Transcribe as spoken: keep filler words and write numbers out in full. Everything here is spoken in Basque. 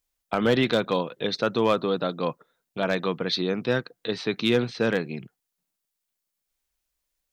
Amerikako Estatu Batuetako garaiko presidenteak ez zekien zer egin.